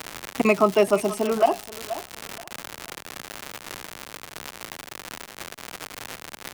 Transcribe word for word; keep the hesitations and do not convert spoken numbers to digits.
¿Que me contestas el celular?